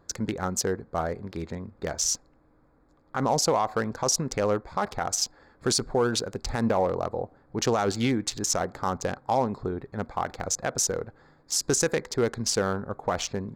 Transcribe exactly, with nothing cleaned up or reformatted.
can be answered by engaging guests. I'm also offering custom-tailored podcasts for supporters at the ten dollars level, which allows you to decide content I'll include in a podcast episode, specific to a concern or question